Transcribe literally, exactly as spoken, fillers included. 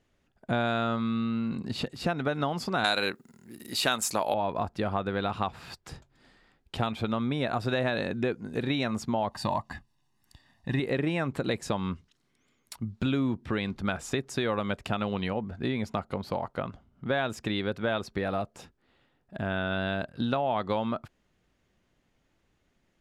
Um, kände väl någon sån här känsla av att jag hade velat haft kanske någon mer, alltså det här det, ren smaksak. Re, rent liksom blueprintmässigt så gör de ett kanonjobb. Det är ju ingen snack om saken. Välskrivet, välspelat, uh, lagom